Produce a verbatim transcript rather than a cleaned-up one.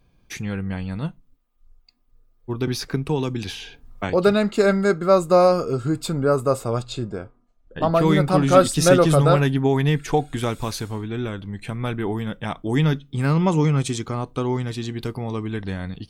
düşünüyorum yan yana. Burada bir sıkıntı olabilir. Belki. O dönemki Envy biraz daha hırçın, biraz daha savaşçıydı. İki ama oyun kurucu iki sekiz kadar... numara gibi oynayıp çok güzel pas yapabilirlerdi. Mükemmel bir oyun. Ya oyun inanılmaz oyun açıcı, kanatları oyun açıcı bir takım olabilirdi yani.